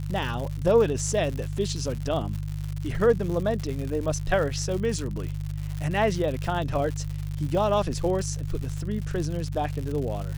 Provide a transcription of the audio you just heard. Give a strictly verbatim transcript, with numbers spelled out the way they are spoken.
Now, though it is said that fishes are dumb, he heard them lamenting that they must perish so miserably, and as he had a kind heart, he got off his horse and put the three prisoners back into the water.